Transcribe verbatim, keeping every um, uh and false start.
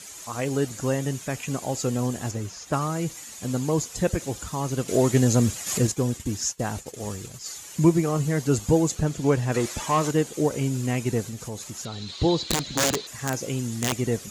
eyelid gland infection, also known as a stye, and the most typical causative organism is going to be Staph aureus. Moving on here, does bullous pemphigoid have a positive or a negative Mikulski sign? Bullous pemphigoid has a negative